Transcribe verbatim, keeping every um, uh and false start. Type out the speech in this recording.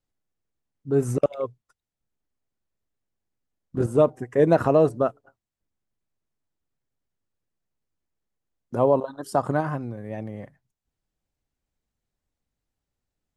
بالظبط. بالظبط كأنك خلاص بقى. ده والله نفسي اقنعها ان يعني.